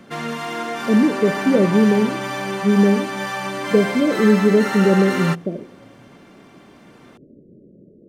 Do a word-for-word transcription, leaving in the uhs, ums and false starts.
Amid the sea of women, women, there's no invisible single man in sight.